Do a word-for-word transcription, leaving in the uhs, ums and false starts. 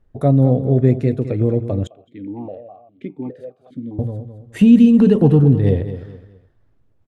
他の欧米系とかヨーロッパの人っていうのは、結構割とそのフィーリングで踊るんで、